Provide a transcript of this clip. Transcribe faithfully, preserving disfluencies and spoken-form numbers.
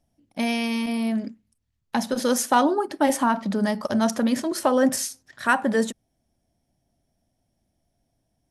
é, as pessoas falam muito mais rápido, né? Nós também somos falantes rápidas